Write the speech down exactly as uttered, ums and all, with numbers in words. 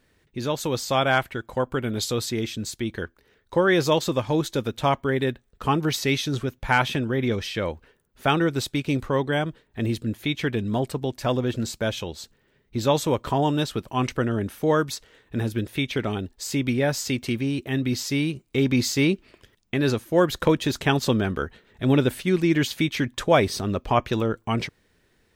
He's also a sought-after corporate and association speaker. Corey is also the host of the top-rated Conversations with Passion radio show, founder of the speaking program, and he's been featured in multiple television specials. He's also a columnist with Entrepreneur and Forbes and has been featured on C B S, C T V, N B C, A B C, and is a Forbes Coaches Council member and one of the few leaders featured twice on the popular Entrepreneur.